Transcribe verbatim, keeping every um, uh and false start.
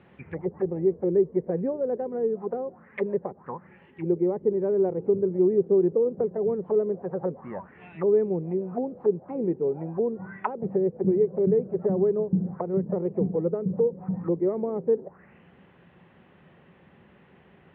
Este proyecto de ley que salió de la Cámara de Diputados es nefasto y lo que va a generar en la región del Biobío, sobre todo en Talcahuano, solamente esa cantidad. No vemos ningún centímetro, ningún ápice de este proyecto de ley que sea bueno para nuestra región. Por lo tanto, lo que vamos a hacer